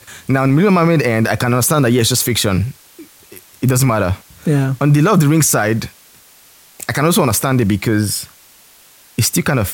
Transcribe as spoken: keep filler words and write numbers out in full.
Now, in Little Mermaid end, I can understand that, yeah, it's just fiction. It doesn't matter. Yeah. On the Lord of the Rings side, I can also understand it because it's still kind of